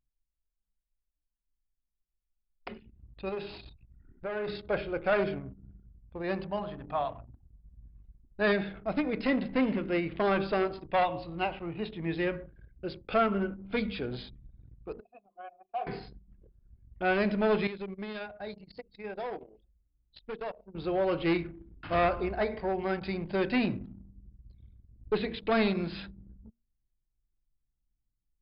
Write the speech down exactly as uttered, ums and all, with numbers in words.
to this very special occasion for the entomology department. Now, I think we tend to think of the five science departments of the Natural History Museum as permanent features, but this isn't really the case. And entomology is a mere eighty-six years old, split off from zoology uh, in April nineteen thirteen. This explains